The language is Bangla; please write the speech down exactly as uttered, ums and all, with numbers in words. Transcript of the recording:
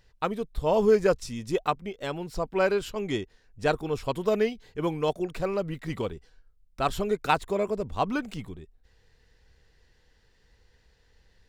আমি তো থ হয়ে যাচ্ছি যে আপনি এমন সাপ্লায়ারের সঙ্গে, যার কোনও সততা নেই এবং নকল খেলনা বিক্রি করে, তার সঙ্গে কাজ করার কথা ভাবলেন কী করে!